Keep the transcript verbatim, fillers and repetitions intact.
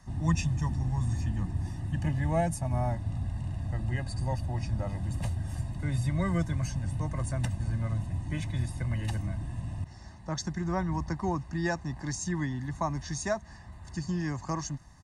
Очень теплый воздух идет. И прогревается она, как бы я бы сказал, что очень даже быстро. То есть зимой в этой машине сто процентов не замерзнете. Печка здесь термоядерная. Так что перед вами вот такой вот приятный, красивый Lifan икс шестьдесят в технике, в хорошем